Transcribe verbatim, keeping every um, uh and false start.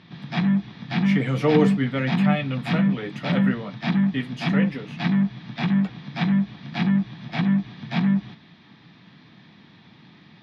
She has always been very kind and friendly to everyone, even strangers.